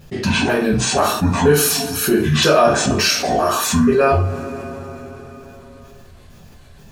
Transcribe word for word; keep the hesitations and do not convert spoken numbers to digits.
Einen Fachbegriff für diese Art von Sprachfehler